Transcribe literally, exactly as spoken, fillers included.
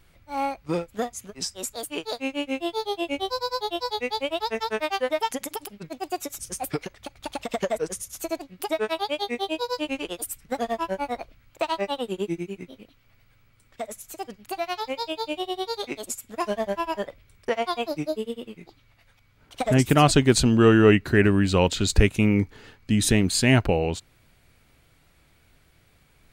Now you can also get some really, really creative results just taking these same samples